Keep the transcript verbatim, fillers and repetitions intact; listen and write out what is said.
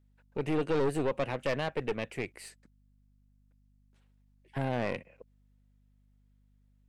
บางทีเราก็เลยรู้สึกว่าประทับใจหน้าเป็น The Matrix ใช่